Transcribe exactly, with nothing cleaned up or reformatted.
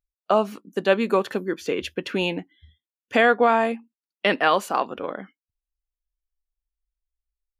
of the W Gold Cup group stage between Paraguay and El Salvador.